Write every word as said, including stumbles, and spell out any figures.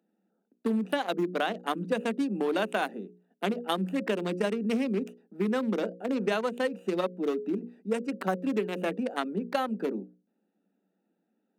तुमचा अभिप्राय आमच्यासाठी मोलाचा आहे आणि आमचे कर्मचारी नेहमीच विनम्र आणि व्यावसायिक सेवा पुरवतील याची खात्री देण्यासाठी आम्ही काम करू.